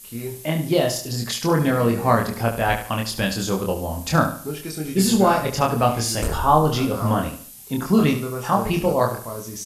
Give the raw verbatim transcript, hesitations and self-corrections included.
Que... And yes, it is extraordinarily hard to cut back on expenses over the long term. This is why I talk about the psychology of money, including how people are